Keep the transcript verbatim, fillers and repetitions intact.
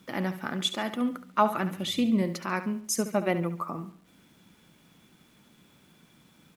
einer Veranstaltung auch an verschiedenen Tagen zur Verwendung kommen.